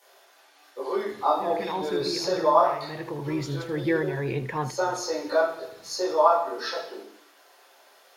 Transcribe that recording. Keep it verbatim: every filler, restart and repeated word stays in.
There can also be underlying medical reasons for urinary incontinence.